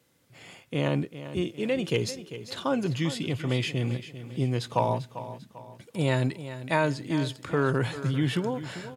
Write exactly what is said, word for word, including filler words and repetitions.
And, and in, any case, in any case, tons of juicy information in this call. And, and as is per the usual,